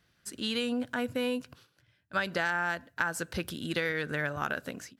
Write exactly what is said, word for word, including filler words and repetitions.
eating, I think. My dad, as a picky eater, there are a lot of things he